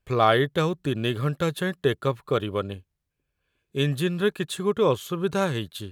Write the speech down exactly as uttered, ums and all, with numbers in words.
Flight ଆଉ ତିନି ଘଣ୍ଟା ଯାଏଁ ଟେକ୍ ଅଫ୍ କରିବନି । ଇଞ୍ଜିନ୍‌ରେ କିଛି ଗୋଟେ ଅସୁବିଧା ହେଇଚି ।